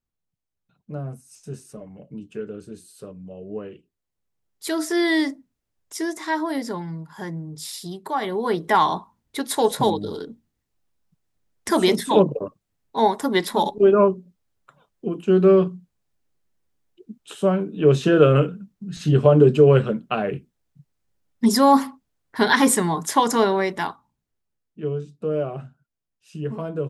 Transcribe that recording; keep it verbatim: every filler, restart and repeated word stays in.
那是什么？你觉得是什么味？就是就是它会有一种很奇怪的味道，就臭臭什么？的，特别臭臭臭，的，哦，特别臭。味道，我觉得酸，有些人喜欢的就会很爱。你说很爱什么？臭臭的味道。有，对啊，喜欢的